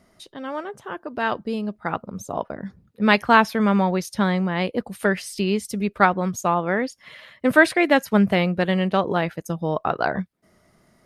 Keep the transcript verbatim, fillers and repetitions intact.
and I want to talk about being a problem solver. In my classroom, I'm always telling my equal firsties to be problem solvers. In first grade, that's one thing, but in adult life, it's a whole other.